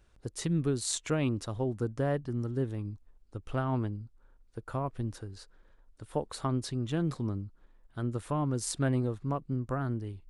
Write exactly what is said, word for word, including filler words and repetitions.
The timbers strain to hold the dead and the living, the ploughmen, the carpenters, the fox-hunting gentlemen, and the farmers smelling of mutton brandy.